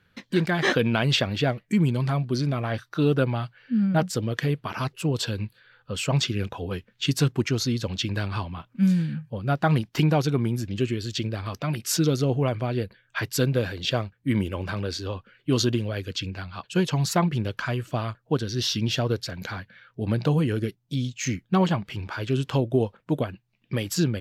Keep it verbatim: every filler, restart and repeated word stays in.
应该很难想象玉米浓汤不是拿来喝的吗？嗯，那怎么可以把它做成呃双麒麟的口味？其实这不就是一种惊叹号吗？嗯，哦，那当你听到这个名字你就觉得是惊叹号，当你吃了之后忽然发现还真的很像玉米浓汤的时候，又是另外一个惊叹号。所以从商品的开发或者是行销的展开，我们都会有一个依据。那我想品牌就是透过不管美制美